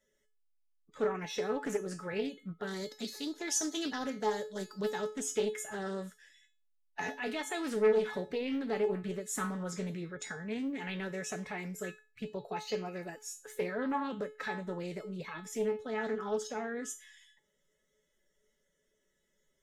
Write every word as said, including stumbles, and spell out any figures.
put on a show because it was great, but I think there's something about it that, like, without the stakes of, I, I guess I was really hoping that it would be that someone was going to be returning, and I know there's sometimes, like, people question whether that's fair or not, but kind of the way that we have seen it play out in All Stars,